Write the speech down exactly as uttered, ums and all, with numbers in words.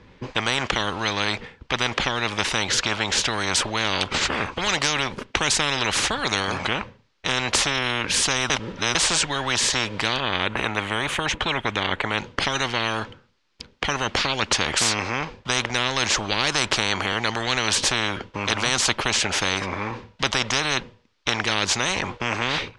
the main part, really, but then part of the Thanksgiving story as well. Sure. I want to go to press on a little further. Okay. And to say that this is where we see God in the very first political document, part of our part of our politics. Mm-hmm. They acknowledged why they came here. Number one, it was to mm-hmm. advance the Christian faith, mm-hmm. but they did it in God's name. Mm-hmm.